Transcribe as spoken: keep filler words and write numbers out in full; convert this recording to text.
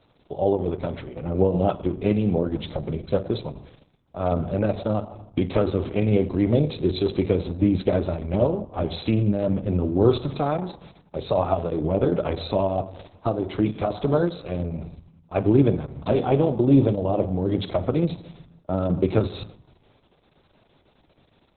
all over the country, and I will not do any mortgage company except this one. Um, and that's not because of any agreement. It's just because these guys I know. I've seen them in the worst of times. I saw how they weathered. I saw how they treat customers, and I believe in them. I, I don't believe in a lot of mortgage companies um, because